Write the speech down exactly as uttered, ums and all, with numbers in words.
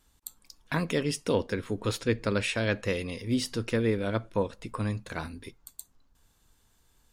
Anche Aristotele fu costretto a lasciare Atene visto che aveva rapporti con entrambi.